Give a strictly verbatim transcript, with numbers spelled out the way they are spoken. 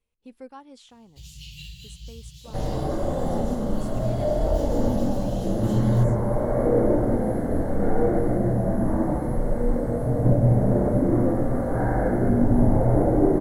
He forgot his shyness. His face flushed.